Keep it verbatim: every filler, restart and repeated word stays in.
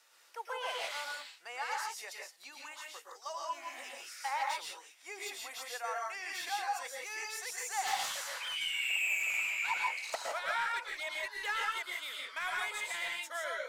Go where? Uh, may I suggest you wish for global peace? Actually, you should wish that our new show is a huge success! Well, give me, give you! My wish came true!